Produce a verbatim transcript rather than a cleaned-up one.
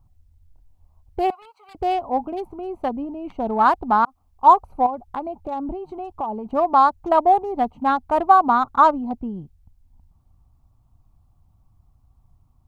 તેવી જ રીતે ઓગણીસમી સદીની શરૂઆતમાં ઓક્સફોર્ડ અને કેમ્બ્રિજની કોલેજોમાં ક્લબોની રચના કરવામાં આવી હતી.